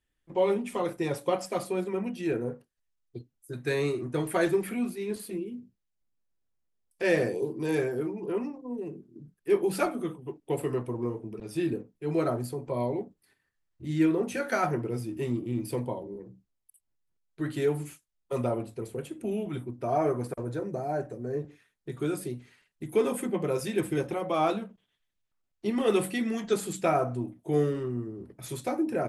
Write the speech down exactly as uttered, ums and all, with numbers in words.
São Paulo a gente fala que tem as quatro estações no mesmo dia, né? Você tem, então faz um friozinho, sim. É, né, eu, eu não. Eu, sabe qual qual foi o meu problema com Brasília? Eu morava em São Paulo e eu não tinha carro em Brasília, em, em São Paulo, né? Porque eu andava de transporte público, tal, eu gostava de andar também, e coisa assim. E quando eu fui para Brasília, eu fui a trabalho, e, mano, eu fiquei muito assustado com. Assustado, entre